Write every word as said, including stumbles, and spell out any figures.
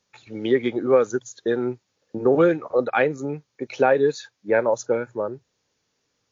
mir gegenüber sitzt in Nullen und Einsen gekleidet Jan-Oskar Höfmann.